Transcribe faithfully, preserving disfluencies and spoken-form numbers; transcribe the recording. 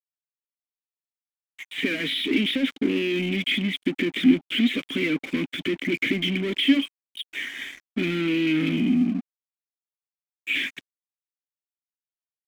C'est la ch échange qu'on utilise peut-être le plus. Après, il y a quoi? Peut-être les clés d'une voiture. Heu